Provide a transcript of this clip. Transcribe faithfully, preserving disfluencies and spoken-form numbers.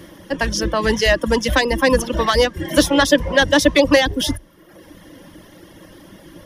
Także to będzie, to będzie fajne, fajne zgrupowanie. Zresztą nasze, nasze piękne Jakuszyce